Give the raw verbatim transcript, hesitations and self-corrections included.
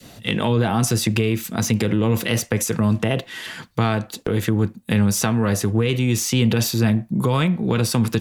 in all the answers you gave, I think a lot of aspects around that. But if you would, you know, summarize it, where do you see industrial design going? What are some of the